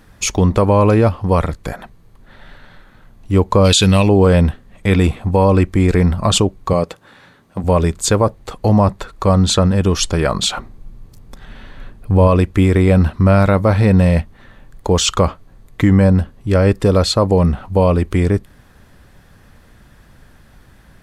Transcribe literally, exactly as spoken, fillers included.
eduskuntavaaleja varten. Jokaisen alueen eli vaalipiirin asukkaat valitsevat omat kansanedustajansa. Vaalipiirien määrä vähenee, koska Kymen ja Etelä-Savon vaalipiirit